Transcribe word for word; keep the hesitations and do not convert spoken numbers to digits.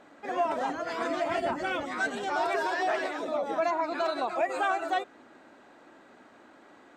बड़ा